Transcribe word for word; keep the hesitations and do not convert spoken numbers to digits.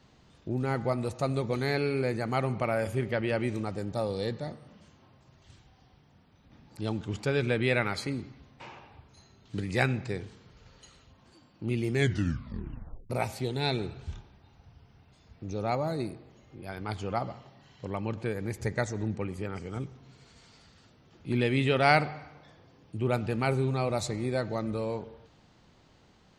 Una, cuando estando con él le llamaron para decir que había habido un atentado de ETA. Y aunque ustedes le vieran así, brillante, milimétrico, racional, lloraba y, y además lloraba por la muerte, en este caso, de un policía nacional. Y le vi llorar durante más de una hora seguida cuando